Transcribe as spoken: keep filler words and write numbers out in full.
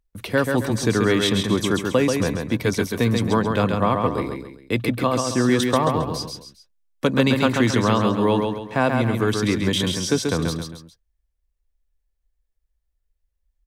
careful consideration to its replacement because if things weren't done properly, it could cause serious problems. But many countries around the world have university admissions systems